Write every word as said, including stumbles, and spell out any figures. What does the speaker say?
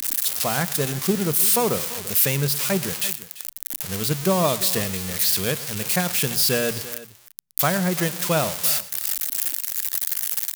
plaque that included a photo of the famous hydrant. And there was a dog standing next to it, and the caption said, Fire Hydrant twelve.